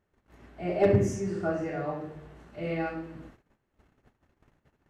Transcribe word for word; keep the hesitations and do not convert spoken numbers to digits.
É, é preciso fazer algo. É,